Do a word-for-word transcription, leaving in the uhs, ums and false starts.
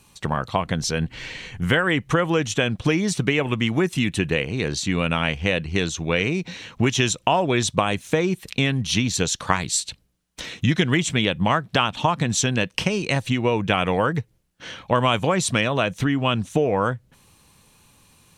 Mister Mark Hawkinson, very privileged and pleased to be able to be with you today as you and I head His way, which is always by faith in Jesus Christ. You can reach me at mark dot hawkinson at k f u o dot org or my voicemail at three one four,